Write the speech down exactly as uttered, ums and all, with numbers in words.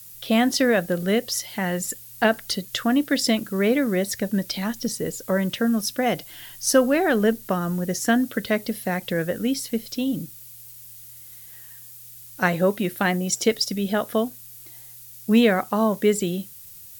Cancer of the lips has up to twenty percent greater risk of metastasis or internal spread, so wear a lip balm with a sun protective factor of at least fifteen. I hope you find these tips to be helpful. We are all busy,